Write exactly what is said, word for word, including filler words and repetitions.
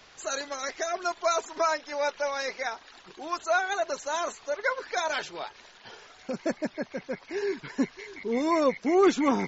سری ماښام نه په اسمان کې ورته وایي ښه اوس هغه د سهار سترګه ښکاره شوه. او پوه شوم